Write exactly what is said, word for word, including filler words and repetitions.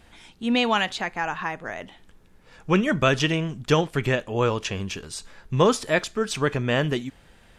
you may want to check out a hybrid. When you're budgeting, don't forget oil changes. Most experts recommend that you